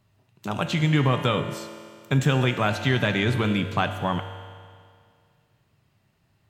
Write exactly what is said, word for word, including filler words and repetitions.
Not much you can do about those. Until late last year, that is, when the platform